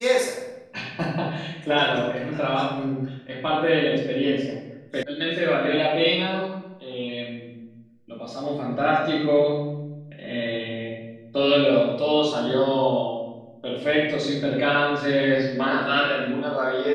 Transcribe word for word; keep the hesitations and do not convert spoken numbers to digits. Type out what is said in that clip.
Piensa. Claro, es un trabajo, un- es parte de la experiencia. Realmente valió la pena, eh, lo pasamos fantástico, eh, todo, lo, todo salió perfecto, sin percances, más allá de alguna rabieta.